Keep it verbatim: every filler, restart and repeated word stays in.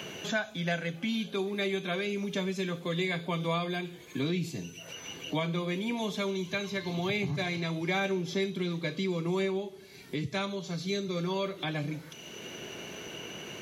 Y la repito una y otra vez, y muchas veces los colegas cuando hablan lo dicen. Cuando venimos a una instancia como esta a inaugurar un centro educativo nuevo, estamos haciendo honor a las riquezas